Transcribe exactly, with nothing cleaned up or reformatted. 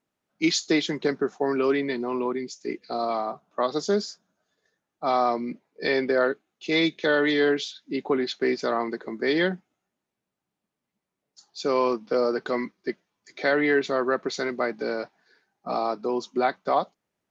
each station can perform loading and unloading state uh, processes. Um, and there are K carriers equally spaced around the conveyor. So the, the, com the, the carriers are represented by the uh, those black dots.